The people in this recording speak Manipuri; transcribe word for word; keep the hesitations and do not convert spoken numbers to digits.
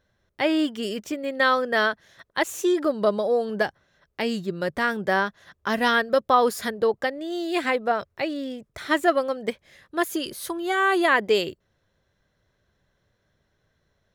ꯑꯩꯒꯤ ꯏꯆꯤꯟ ꯏꯅꯥꯎꯅ ꯑꯁꯤꯒꯨꯝꯕ ꯃꯑꯣꯡꯗ ꯑꯩꯒꯤ ꯃꯇꯥꯡꯗ ꯑꯔꯥꯟꯕ ꯄꯥꯎ ꯁꯟꯗꯣꯛꯀꯅꯤ ꯍꯥꯏꯕ ꯑꯩ ꯊꯥꯖꯕ ꯉꯝꯗꯦ꯫ ꯃꯁꯤ ꯁꯨꯡꯌꯥ ꯌꯥꯗꯦ꯫